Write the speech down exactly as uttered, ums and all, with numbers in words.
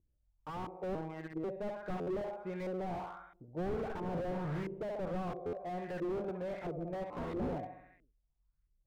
Kamla cinema गोल आ रहा है, एंड रोल में अभिनय किया है।